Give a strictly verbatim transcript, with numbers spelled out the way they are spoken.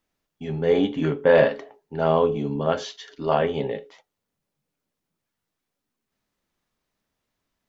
You made your bed, now you must lie in it.